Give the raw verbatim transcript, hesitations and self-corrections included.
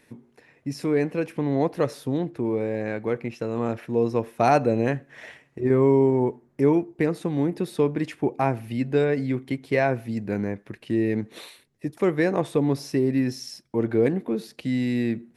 Isso entra, tipo, num outro assunto, é, agora que a gente tá dando uma filosofada, né? Eu, eu penso muito sobre, tipo, a vida e o que que é a vida, né? Porque, se tu for ver, nós somos seres orgânicos que